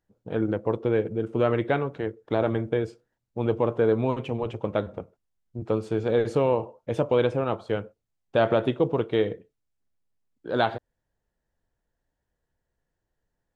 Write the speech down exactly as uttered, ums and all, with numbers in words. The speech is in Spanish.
el deporte de- del fútbol americano, que claramente es un deporte de mucho, mucho contacto. Entonces, eso, esa podría ser una opción. Te la platico porque la